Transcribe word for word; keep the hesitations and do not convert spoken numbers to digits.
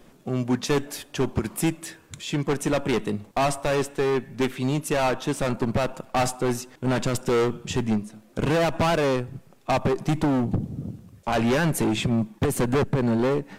Un buget ciopârțit și împărțit la prieteni. Asta este definiția a ce s-a întâmplat astăzi în această ședință. Reapare apetitul Alianței și P S D P N L